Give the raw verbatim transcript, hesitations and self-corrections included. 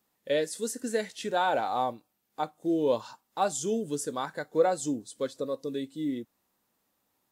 É, se você quiser tirar a, a cor azul, você marca a cor azul. Você pode estar notando aí que